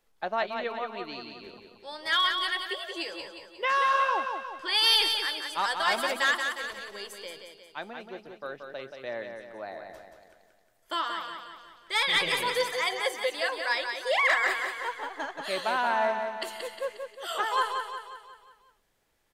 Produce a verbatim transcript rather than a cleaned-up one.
I thought you didn't want me to eat you. Well, now I'm gonna feed you. No! Please! I'm, uh, otherwise, the mask is gonna be wasted. I'm gonna get to first place fair and square. Fine. Then I guess I'll just end this video right here. Okay, bye.